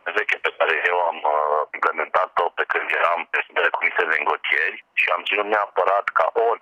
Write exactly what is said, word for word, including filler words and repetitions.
veche pe care eu am implementat-o pe când eram președintele Comisiei de Negocieri și am ținut neapărat ca ori